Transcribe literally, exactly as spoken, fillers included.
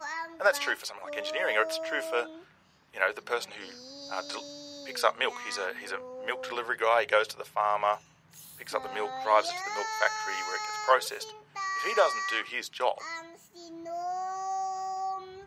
And that's true for something like engineering, or it's true for, you know, the person who uh, picks up milk. He's a he's a milk delivery guy. He goes to the farmer, picks up the milk, drives it to the milk factory where it gets processed. If he doesn't do his job,